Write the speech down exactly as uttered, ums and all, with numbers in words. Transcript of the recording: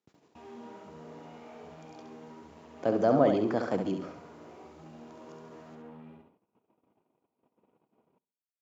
Тогда малинка, Хабиб.